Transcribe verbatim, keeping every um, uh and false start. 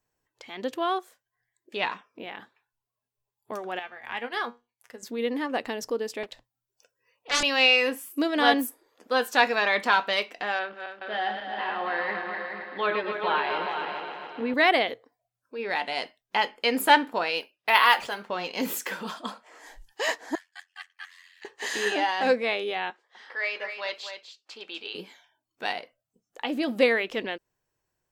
ten to twelve? Yeah. Yeah. Or whatever. I don't know. Because we didn't have that kind of school district. Anyways. Moving on. Let's, let's talk about our topic of the hour. Lord of the Flies. We read it. We read it. At in some point. At some point in school. Yeah. Okay, yeah. Grade of which, which T B D. But I feel very convinced.